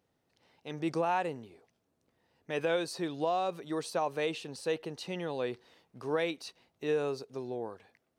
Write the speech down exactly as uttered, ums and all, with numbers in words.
and be glad in you. May those who love your salvation say continually, Great is the Lord.